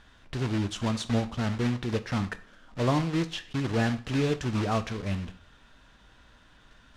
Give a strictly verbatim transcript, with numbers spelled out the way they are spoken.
to the roots, once more clambering to the trunk, along which he ran clear to the outer end.